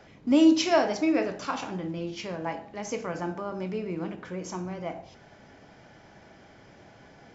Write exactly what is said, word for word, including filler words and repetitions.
Nature, that means we have to touch on the nature. Like, let's say, for example, maybe we want to create somewhere that